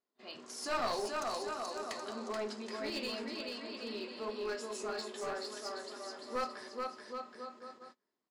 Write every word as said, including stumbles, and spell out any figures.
paint. So, so, so I'm going to be creating the vocalist slash guitarist Rook, Rook, Rook, Rook, Rook.